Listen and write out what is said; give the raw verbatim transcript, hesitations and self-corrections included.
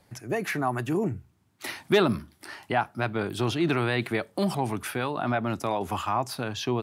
Het Weekjournaal met Jeroen. Willem, ja, we hebben zoals iedere week weer ongelooflijk veel. En we hebben het al over gehad. Uh, zullen we